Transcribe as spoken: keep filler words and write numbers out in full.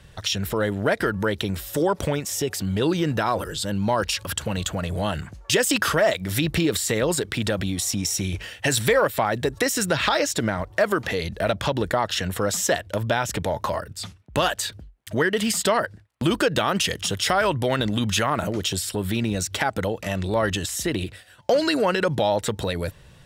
auction for a record-breaking four point six million dollars in March of twenty twenty-one. Jesse Craig, V P of Sales at P W C C, has verified that this is the highest amount ever paid at a public auction for a set of basketball cards. But where did he start? Luka Doncic, a child born in Ljubljana, which is Slovenia's capital and largest city, only wanted a ball to play with